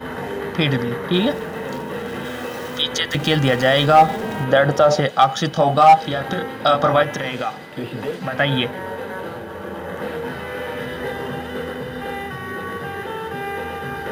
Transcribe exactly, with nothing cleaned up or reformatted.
फिर भी, ठीक है। पीछे धकेल दिया जाएगा, दृढ़ता से आकर्षित होगा या फिर अप्रभावित रहेगा, बताइए।